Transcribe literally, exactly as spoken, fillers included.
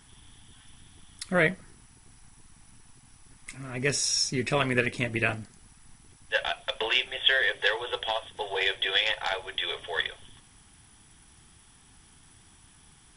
All right. I guess you're telling me that it can't be done. Uh, believe me, sir, if there was a possible way of doing it, I would do it for you.